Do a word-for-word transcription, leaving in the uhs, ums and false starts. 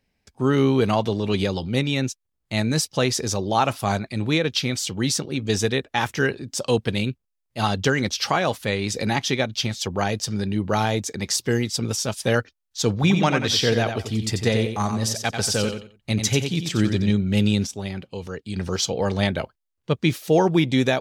Gru and all the little yellow minions. And this place is a lot of fun. And we had a chance to recently visit it after its opening uh, during its trial phase and actually got a chance to ride some of the new rides and experience some of the stuff there. So we, we wanted, wanted to share that, that with you today, today on this episode, episode and take you through the new Minions Land over at Universal Orlando. But before we do that,